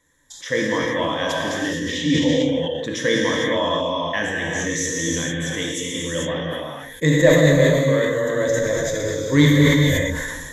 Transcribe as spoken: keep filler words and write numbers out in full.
trademark law as presented in She-Hulk to trademark law as it exists in the United States in real life. It definitely made for an interesting episode. Briefly,